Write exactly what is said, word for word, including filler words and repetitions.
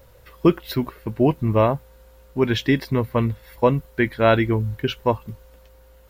Rückzug verboten war, wurde stets nur von Frontbegradigung gesprochen.